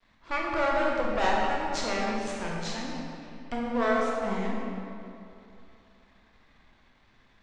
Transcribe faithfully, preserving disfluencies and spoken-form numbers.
Hand over the back of the chair with function and was then